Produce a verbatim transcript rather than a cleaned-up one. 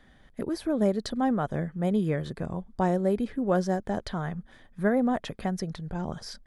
It was related to my mother, many years ago, by a lady who was at that time very much at Kensington Palace.